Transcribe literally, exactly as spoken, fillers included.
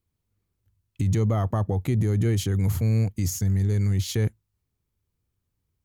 Ìjọba àpapọ̀ kéde ọjọ́ ìṣẹ́gun fún ìsinmi lẹ́nu iṣẹ́.